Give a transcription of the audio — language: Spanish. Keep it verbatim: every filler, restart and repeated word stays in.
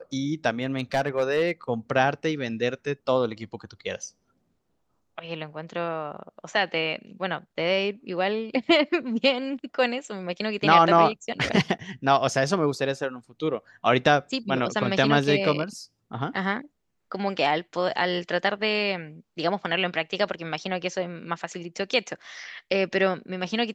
y también me encargo de comprarte y venderte todo el equipo que tú quieras. Oye, lo encuentro, o sea, te, bueno, te debe ir igual bien con eso, me imagino que tiene no, harta no. proyección. Pero... no, o sea, eso me gustaría hacer en un futuro. Ahorita, sí, bueno, o sea, con temas que... de e-commerce. Ajá. Ajá. Como que al, al tratar de, digamos, ponerlo en práctica, porque me imagino que eso es más fácil dicho que hecho, eh, pero me imagino que